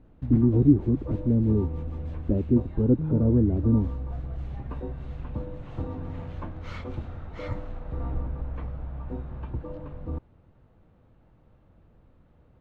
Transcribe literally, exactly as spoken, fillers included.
delivery होत असल्यामुळे package परत करावं लागणं